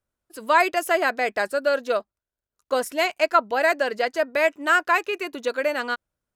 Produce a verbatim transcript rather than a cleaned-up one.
वायट आसा ह्या बॅटाचो दर्जो. कसलेंय एका बऱ्या दर्ज्याचें बॅट ना काय कितें तुजेकडेन हांगां?